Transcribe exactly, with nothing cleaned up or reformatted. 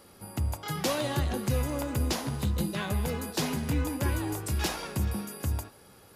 Boy, I adore you, and I will treat you right.